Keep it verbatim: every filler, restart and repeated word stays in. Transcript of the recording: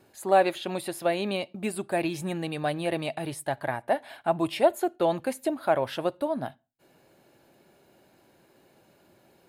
славившемуся своими безукоризненными манерами аристократа, обучаться тонкостям хорошего тона.